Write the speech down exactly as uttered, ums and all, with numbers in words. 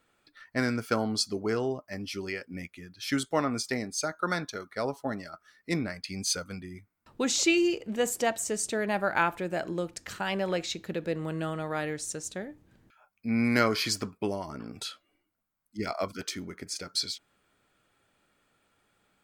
and in the films The Will and Juliet Naked. She was born on this day in Sacramento, California in nineteen seventy. Was she the stepsister in Ever After that looked kind of like she could have been Winona Ryder's sister? No, she's the blonde. Yeah, of the two wicked stepsisters.